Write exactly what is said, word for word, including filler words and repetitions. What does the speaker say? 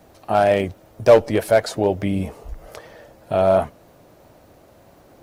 I doubt the effects will be uh,